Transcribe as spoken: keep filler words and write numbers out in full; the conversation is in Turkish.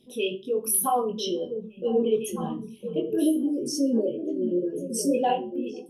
erkek, yok savcı, öğretmen. Hep böyle bir şeyle, şeyler bir